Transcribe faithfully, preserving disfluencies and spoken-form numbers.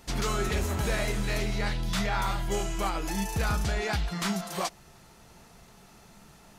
Troje stejne jak ja, bo walitamy jak lutwa.